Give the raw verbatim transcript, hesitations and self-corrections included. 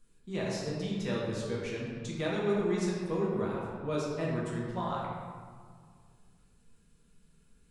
Yes, a detailed description, together with a recent photograph, was Edward's reply.